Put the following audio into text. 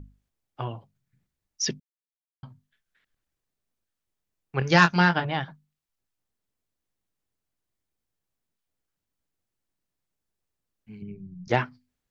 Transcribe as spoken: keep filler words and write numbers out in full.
อ๋อสิบมันยากมากอะเนี่ยอืมยาก